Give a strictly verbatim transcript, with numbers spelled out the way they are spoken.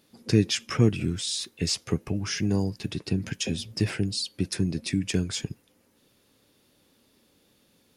Voltage produced is proportional to the temperature difference between the two junctions.